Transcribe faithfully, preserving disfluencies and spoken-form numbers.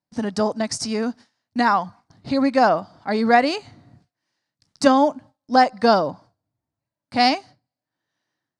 an adult next to you. Now, here we go. Are you ready? Don't let go. Okay?